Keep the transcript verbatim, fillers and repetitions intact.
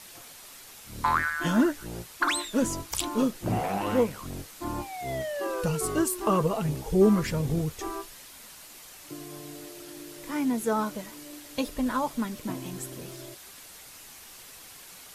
Hä? Was? Oh. Oh. Das ist aber ein komischer Hut. Keine Sorge, ich bin auch manchmal ängstlich.